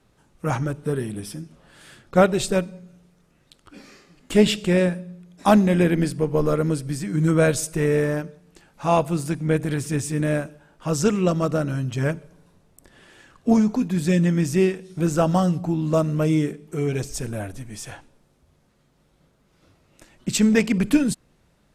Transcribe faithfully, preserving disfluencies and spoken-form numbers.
rahmetler eylesin. Kardeşler, keşke annelerimiz, babalarımız bizi üniversiteye, hafızlık medresesine hazırlamadan önce uyku düzenimizi ve zaman kullanmayı öğretselerdi bize. İçimdeki bütün